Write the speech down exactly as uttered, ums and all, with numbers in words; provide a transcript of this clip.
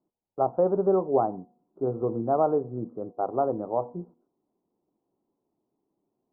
La febre del guany que els dominava a les nits en parlar de negocis